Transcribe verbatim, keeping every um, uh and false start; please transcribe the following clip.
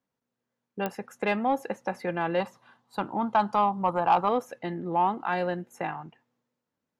Los extremos estacionales son un tanto moderados en Long Island Sound.